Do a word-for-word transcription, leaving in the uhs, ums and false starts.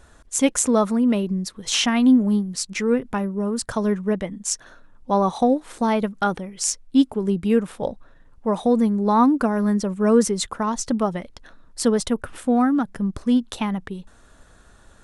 Six lovely maidens with shining wings drew it by rose-colored ribbons, while a whole flight of others, equally beautiful, were holding long garlands of roses crossed above it, so as to form a complete canopy.